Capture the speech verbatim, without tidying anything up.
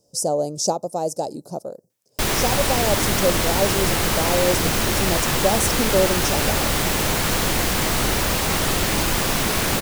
selling, Shopify's got you covered. Shopify helps you turn browsers into buyers with the internet's best converting checkout.